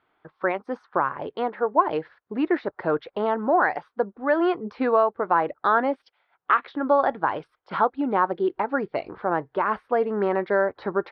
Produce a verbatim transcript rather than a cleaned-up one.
Frances Frye, and her wife, leadership coach Anne Morris, the brilliant duo provide honest, actionable advice to help you navigate everything from a gaslighting manager to return